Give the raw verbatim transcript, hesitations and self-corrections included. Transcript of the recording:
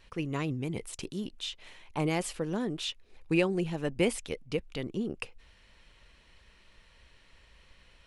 nine minutes to each, and as for lunch, we only have a biscuit dipped in ink.